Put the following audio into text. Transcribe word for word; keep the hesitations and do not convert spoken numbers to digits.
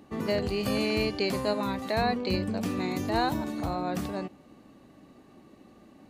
डाल दी है डेढ़ कप आटा, डेढ़ कप मैदा और थोड़ा